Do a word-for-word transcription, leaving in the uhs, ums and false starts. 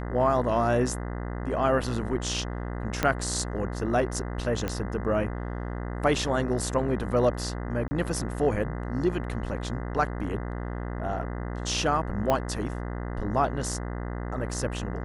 wild eyes, the irises of which contracts or dilates at pleasure, said Debray. Facial angles strongly developed, magnificent forehead, livid complexion, black beard, uh, sharp and white teeth, politeness unexceptionable.